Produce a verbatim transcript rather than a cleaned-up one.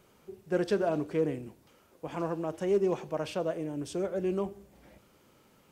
darajada aanu keenayno waxaanu rabnaa tayadii waxbarashada inaanu soo celino